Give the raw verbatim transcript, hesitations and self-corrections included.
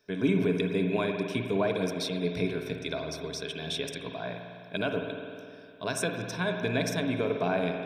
Relieved with it, they wanted to keep the white noise machine. They paid her fifty dollars for it, so now she has to go buy it. Another one. Well, I said the time, the next time you go to buy it,